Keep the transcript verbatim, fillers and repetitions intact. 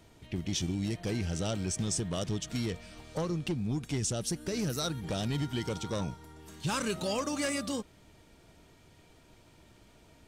Activity शुरू हुई है, कई हजार लिसनर से बात हो चुकी है और उनके मूड के हिसाब से कई हजार गाने भी प्ले कर चुका हूँ। यार रिकॉर्ड हो गया ये तो।